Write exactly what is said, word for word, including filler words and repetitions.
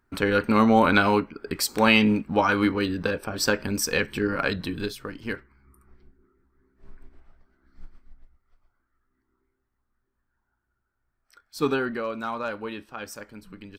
like normal, and I'll explain why we waited that five seconds after I do this right here. So there we go. Now that I waited five seconds, we can just